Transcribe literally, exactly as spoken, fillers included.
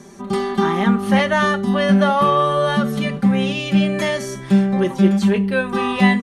I am fed up with all of your greediness, with your trickery and